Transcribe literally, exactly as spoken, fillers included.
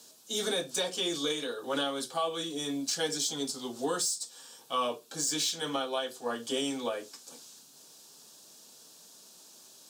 even a decade later, when I was probably in transitioning into the worst uh, position in my life where I gained like, like